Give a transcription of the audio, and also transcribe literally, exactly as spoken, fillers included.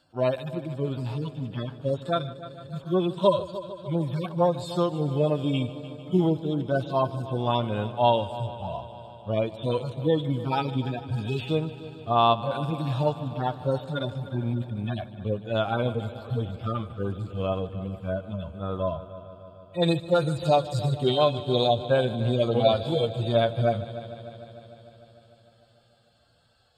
Right, I think it was in Hamilton Jack. It's got it's really close. I mean, Jack Mark is certainly one of the two or three best offensive linemen in all of football. Right, so it's where you value that position. Uh, but I think in healthy Jack Prescott, I think they need to connect. But uh, I don't think it's a crazy common version, so I don't think that. No, not at all. And it doesn't suck to think you're on to feel a lot better than the other guys do, because you have to have